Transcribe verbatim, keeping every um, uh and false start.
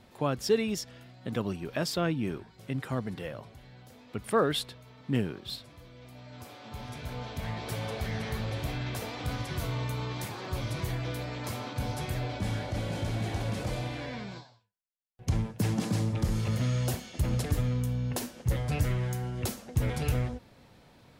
Quad Cities, and W S I U in Carbondale. But first, news.